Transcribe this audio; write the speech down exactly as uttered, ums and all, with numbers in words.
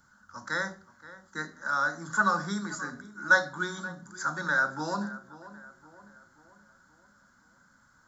Okay? Okay. Uh, in front of him is a light green, something like a bone.